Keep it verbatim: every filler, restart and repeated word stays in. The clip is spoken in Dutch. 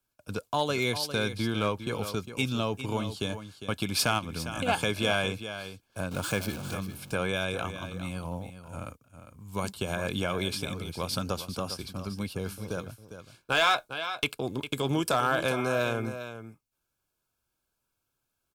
Het allereerste, allereerste duurloopje, duurloopje of het inlooprondje, inlooprondje wat jullie samen doen. En dan geef jij, uh, dan, geef je, dan vertel jij aan, aan Merel uh, wat jij, jouw eerste indruk was. En dat is fantastisch, want dat moet je even vertellen. Nou ja, ik, ont, ik ontmoette haar en uh,